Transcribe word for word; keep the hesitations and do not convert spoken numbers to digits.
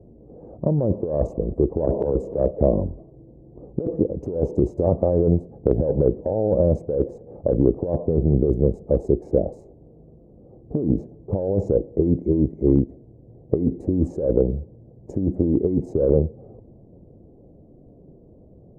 I'm Mike Rossman for Clark Arts dot com. Look to us to stock items that help make all aspects of your clock making business a success. Please call us at eight eight eight, eight two seven, two three eight seven